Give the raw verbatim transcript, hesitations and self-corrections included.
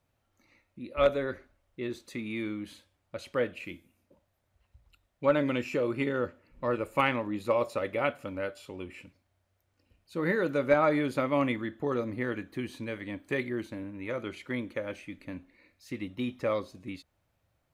The other is to use a spreadsheet. What I'm going to show here are the final results I got from that solution. So here are the values. I've only reported them here to two significant figures, and in the other screencast you can see the details of these.